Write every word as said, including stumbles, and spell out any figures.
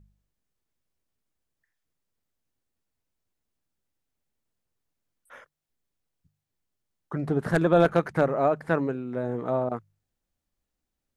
كنت بتخلي بالك اكتر اه اكتر من ال- اه